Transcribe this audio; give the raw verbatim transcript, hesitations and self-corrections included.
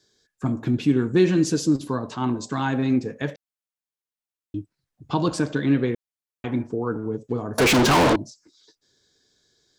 from computer vision systems for autonomous driving to F D A, public sector innovators driving forward with, with artificial intelligence.